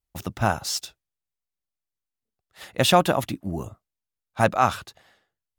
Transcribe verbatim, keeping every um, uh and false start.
of the past. Er schaute auf die Uhr. Halb acht.